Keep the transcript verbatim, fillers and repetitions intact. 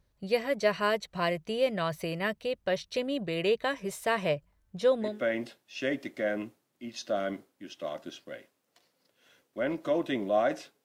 यह जहाज भारतीय नौसेना के पश्चिमी बेड़े का हिस्सा है, जो Repaint, shake the can each time you start to spray. When coating light,